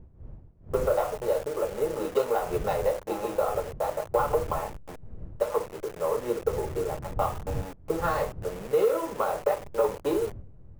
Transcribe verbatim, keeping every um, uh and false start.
Chúng ta đang giả thuyết là nếu người dân làm việc này đấy thì lý do là người ta đã quá bất mãn, ta không chịu được nổi như là cái vụ kia làm an toàn. Thứ hai, nếu mà các đồng chí